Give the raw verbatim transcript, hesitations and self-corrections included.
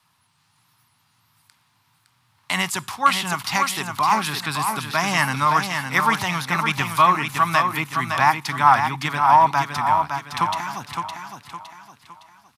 And it's a portion it's a of text that bothers us because it's the ban. In other words, everything was going to be devoted from that victory back to God. You'll give it all back to God. Totality.